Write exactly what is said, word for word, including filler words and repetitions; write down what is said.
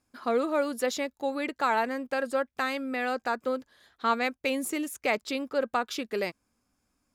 हळू हळू जशें कोवीड काळा नंतर जो टायम मेळ्ळो तातूंत हांवें पेन्सील स्कॅचिंग करपाक शिकलें.